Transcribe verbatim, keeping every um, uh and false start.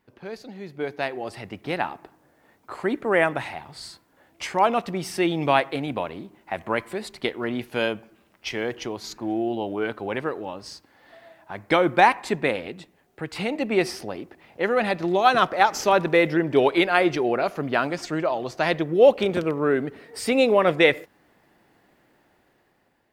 The person whose birthday it was had to get up, creep around the house, try not to be seen by anybody, have breakfast, get ready for church or school or work or whatever it was, uh, go back to bed, pretend to be asleep. Everyone had to line up outside the bedroom door in age order from youngest through to oldest. They had to walk into the room singing one of their